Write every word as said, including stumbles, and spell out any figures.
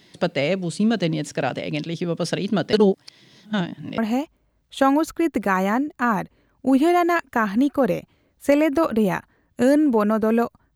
Partei, wo sind wir denn jetzt gerade eigentlich? Über was reden wir denn? সংস্কৃত গায়ান আর উᱭᱦᱟᱹᱨᱟᱱᱟᱜ ᱠᱟᱹᱦᱱᱤ ᱠᱚᱨᱮ ᱥᱮᱞᱮᱫᱚᱜ ᱨᱮᱭᱟᱜ ᱟᱹᱱ ᱵᱚᱱᱚᱫᱚᱞᱚᱜ